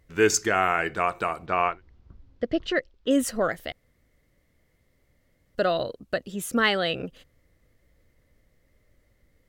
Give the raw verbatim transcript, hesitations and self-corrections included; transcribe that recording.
this guy, dot, dot, dot. The picture is horrific. But all, but he's smiling.